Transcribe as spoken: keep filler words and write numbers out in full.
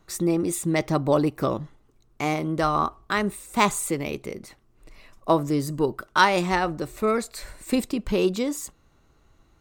name is Metabolical, and uh, I'm fascinated of this book. I have the first fifty pages,